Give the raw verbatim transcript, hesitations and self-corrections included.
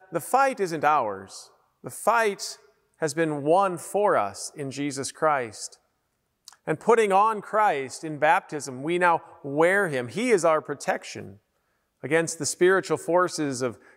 the fight isn't ours. The fight has been won for us in Jesus Christ. And putting on Christ in baptism, we now wear him. He is our protection against the spiritual forces of